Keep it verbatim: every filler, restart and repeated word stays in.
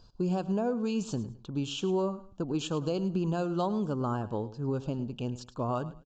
we have no reason to be sure that we shall then be no longer liable to offend against God,